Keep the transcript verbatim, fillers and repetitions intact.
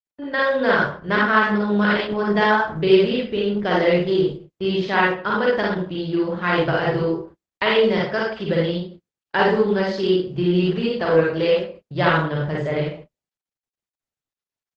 ꯅꯪꯅ ꯅꯍꯥꯟ ꯅꯣꯡꯃ ꯑꯩꯉꯣꯟꯗ ꯕꯦꯕꯤ ꯄꯤꯡꯛ ꯀꯂꯔꯒꯤ ꯇꯤ ꯁꯥꯔꯠ ꯑꯃꯇꯪ ꯄꯤꯌꯨ ꯍꯥꯏꯕ ꯑꯗꯨ ꯑꯩꯅ ꯀꯛꯈꯤꯕꯅꯤ, ꯑꯗꯨ ꯉꯁꯤ ꯗꯤꯂꯤꯕ꯭ꯔꯤ ꯇꯧꯔꯛꯂꯦ, ꯌꯥꯝꯅ ꯐꯖꯔꯦ꯫